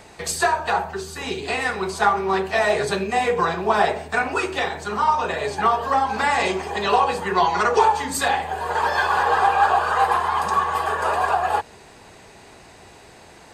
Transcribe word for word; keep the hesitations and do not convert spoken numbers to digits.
Except after C, and when sounding like A, as a neighbor and way, and on weekends and holidays, and all throughout May, and you'll always be wrong no matter what you say.